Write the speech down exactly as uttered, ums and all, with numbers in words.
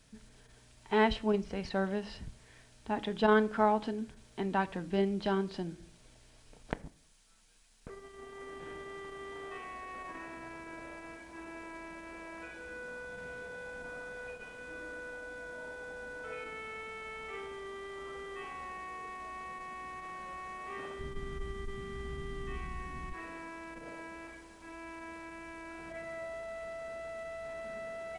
Ash Wednesday service, Doctor John Carlton and Doctor Ben Johnson.